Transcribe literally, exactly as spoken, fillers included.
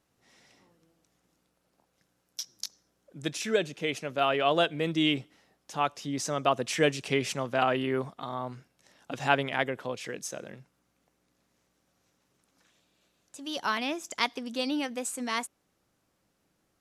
The true educational value, I'll let Mindy talk to you some about the true educational value um, of having agriculture at Southern. To be honest, at the beginning of this semester,